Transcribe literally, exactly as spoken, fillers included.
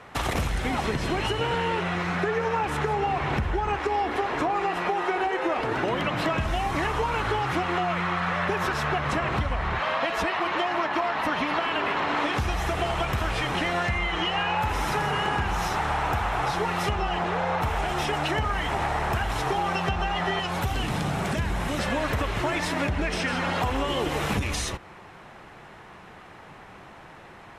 Beasley switching on. The U S go up. What a goal from Carlos Bocanegra. Lloyd will try a long hit. What a goal from Lloyd. This is spectacular. It's hit with no regard for humanity. Is this the moment for Shaqiri? Yes, it is. Switzerland and Shaqiri have scored in the ninetieth minute. That was worth the price of admission alone.